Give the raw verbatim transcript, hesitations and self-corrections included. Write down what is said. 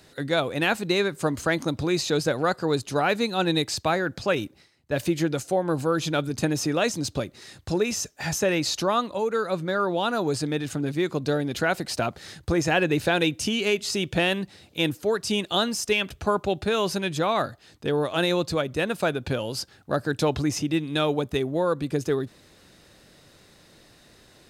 ago. An affidavit from Franklin police shows that Rucker was driving on an expired plate that featured the former version of the Tennessee license plate. Police said a strong odor of marijuana was emitted from the vehicle during the traffic stop. Police added they found a T H C pen and fourteen unstamped purple pills in a jar. They were unable to identify the pills. Rucker told police he didn't know what they were because they were